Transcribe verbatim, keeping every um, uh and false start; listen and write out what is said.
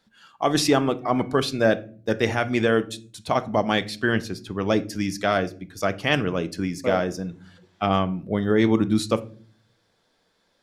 Obviously, I'm a I'm a person that that they have me there to, to talk about my experiences, to relate to these guys, because I can relate to these guys. And um, when you're able to do stuff